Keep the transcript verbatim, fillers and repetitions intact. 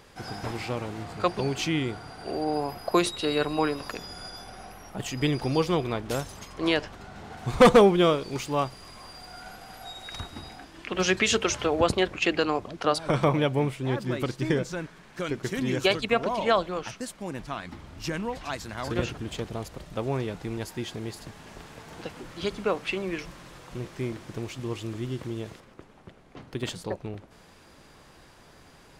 Это бомжара, Как... Научи. О, Костя Ярмоленко. А что, беленькую можно угнать, да? Нет. У меня ушла. Тут уже пишет, что у вас нет ключей данного транспорта. У меня бомж у него телепортирует. Я тебя потерял, Лёш. Лёш, ключей транспорта. Да вон я, ты у меня стоишь на месте. Так, я тебя вообще не вижу. Ну ты, потому что должен видеть меня. Кто тебя сейчас толкнул?